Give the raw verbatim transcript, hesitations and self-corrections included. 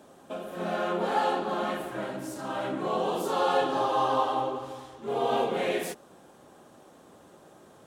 Farewell, my friends, time rolls along.